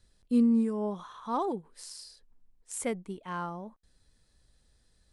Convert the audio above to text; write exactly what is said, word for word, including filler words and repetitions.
"In your house," said the owl.